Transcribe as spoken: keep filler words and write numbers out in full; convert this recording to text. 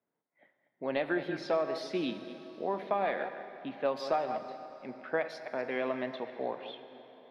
Whenever he saw the sea or fire, he fell silent, impressed by their elemental force.